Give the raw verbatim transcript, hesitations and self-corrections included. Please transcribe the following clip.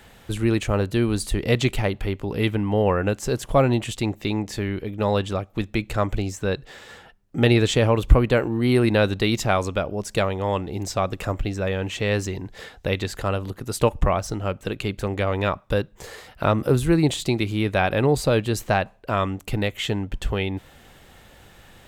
was really trying to do was to educate people even more. And it's it's quite an interesting thing to acknowledge, like with big companies, that many of the shareholders probably don't really know the details about what's going on inside the companies they own shares in. They just kind of look at the stock price and hope that it keeps on going up. But um, it was really interesting to hear that, and also just that um, connection between